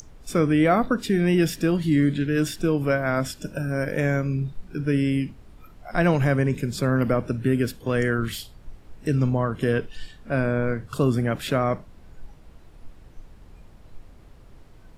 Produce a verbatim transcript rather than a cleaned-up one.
So the opportunity is still huge. It is still vast, uh, and the I don't have any concern about the biggest players in the market uh, closing up shop.